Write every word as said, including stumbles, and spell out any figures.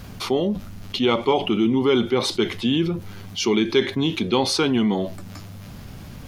Fonds qui apporte de nouvelles perspectives sur les techniques d'enseignement.